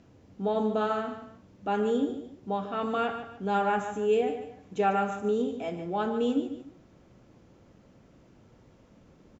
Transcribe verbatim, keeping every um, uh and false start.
Mahbubani, Mohammad Nurrasyid Juraimi and Wong Ming.